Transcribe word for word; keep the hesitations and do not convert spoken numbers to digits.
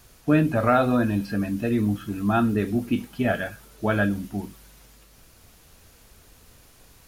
Fue enterrado en el cementerio musulmán de Bukit Kiara, Kuala Lumpur.